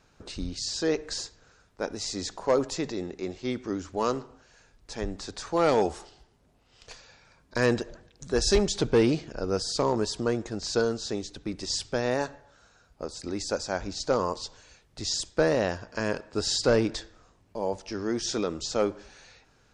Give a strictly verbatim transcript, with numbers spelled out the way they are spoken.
twenty-six that this is quoted in, in Hebrews one, ten to twelve. And there seems to be, uh, the psalmist's main concern seems to be despair, at least that's how he starts, despair at the state of Jerusalem. So